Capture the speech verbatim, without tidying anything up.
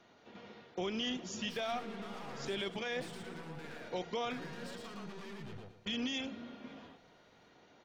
Oni Sida, célébré au Gol, uni